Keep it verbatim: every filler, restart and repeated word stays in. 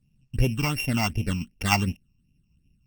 ഭദ്രാസനാധിപൻ കാലം